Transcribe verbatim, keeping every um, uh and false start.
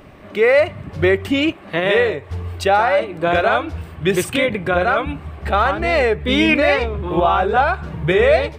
के बैठी है, चाय गरम, बिस्किट गरम, खाने पीने वाला बे